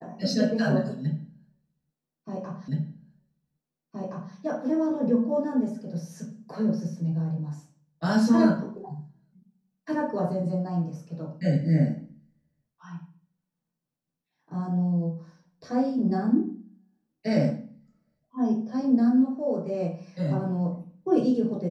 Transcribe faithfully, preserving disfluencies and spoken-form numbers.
いらっしゃったんですね。はい、あ、ね。はい、あ、いや、これはあの旅行なんですけど、すっごいおすすめがあります。ああ、そうなんだ。辛く辛くは全然ないんですけど、ええ、えはい。あの、台南え、ええ、はい、台南の方で、ええ。あの、すっごいいいホテ